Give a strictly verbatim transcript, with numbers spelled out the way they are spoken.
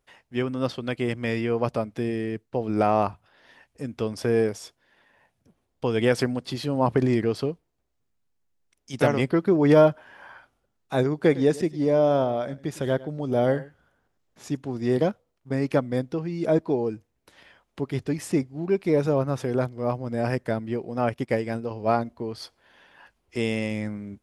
Vivo en una zona que es medio bastante poblada, entonces podría ser muchísimo más peligroso. Y también Claro. creo que voy a, algo que haría sería empezar a acumular, si pudiera, medicamentos y alcohol, porque estoy seguro que esas van a ser las nuevas monedas de cambio una vez que caigan los bancos,